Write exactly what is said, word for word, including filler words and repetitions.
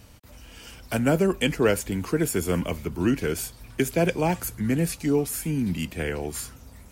Another interesting criticism of the Brutus is that it lacks minuscule scene details.